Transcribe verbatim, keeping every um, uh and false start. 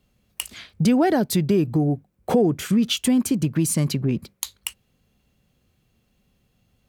The weather today go cold reach twenty degrees centigrade.